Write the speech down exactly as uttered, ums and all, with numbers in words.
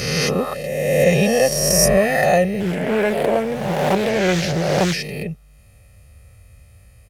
einen anderen stehen.